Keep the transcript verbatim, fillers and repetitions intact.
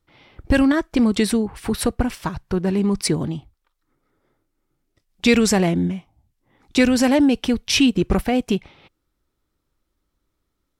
Per un attimo Gesù fu sopraffatto dalle emozioni. Gerusalemme, Gerusalemme che uccidi i profeti